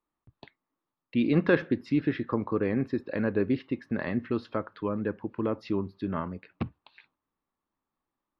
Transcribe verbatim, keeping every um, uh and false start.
Die interspezifische Konkurrenz ist einer der wichtigsten Einflussfaktoren der Populationsdynamik.